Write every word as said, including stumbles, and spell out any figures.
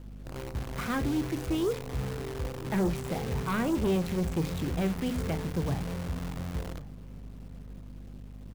How do we proceed? Oh, sir, I'm here to assist you every step of the way.